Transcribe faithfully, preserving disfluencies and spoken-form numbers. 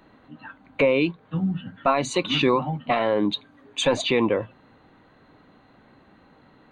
gay, bisexual, and transgender.